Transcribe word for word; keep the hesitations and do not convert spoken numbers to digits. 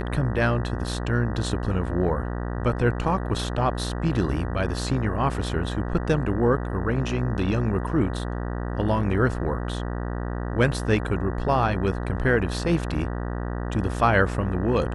come down to the stern discipline of war, but their talk was stopped speedily by the senior officers who put them to work arranging the young recruits along the earthworks, whence they could reply with comparative safety to the fire from the wood.